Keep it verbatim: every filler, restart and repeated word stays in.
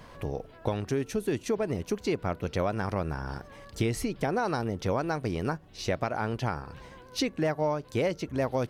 또 공주의 추수 초반에 축제 발도 재완나로나 계시 장나나는 재완낭배이나 셰발 앙창 직래고 계직래고